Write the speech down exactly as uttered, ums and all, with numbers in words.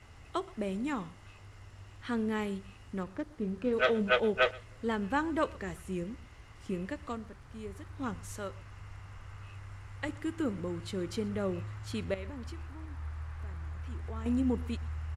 Ốc bé nhỏ. Hàng ngày nó cất tiếng kêu ồm ồm, làm vang động cả giếng, khiến các con vật kia rất hoảng sợ. Ếch cứ tưởng bầu trời trên đầu chỉ bé bằng chiếc vung, và nó thì oai như một vị